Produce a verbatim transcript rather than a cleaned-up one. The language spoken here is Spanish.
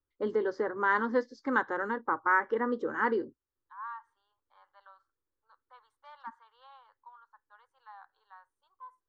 El de los hermanos estos que mataron al papá, que era millonario. Ah, sí, el de los... ¿no- ¿Te viste la serie con los actores y, la, y las cintas?